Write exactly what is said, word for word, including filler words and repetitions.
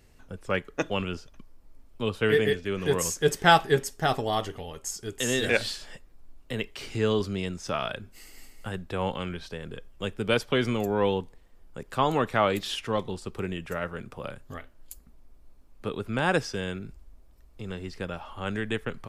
It's like one of his most favorite it, things it, to do in the it's, world. It's path. It's pathological. It's it's and it, yeah. and it kills me inside. I don't understand it. Like the best players in the world, like Colin Morikawa, each struggles to put a new driver in play. Right. But with Madison, you know, he's got a hundred different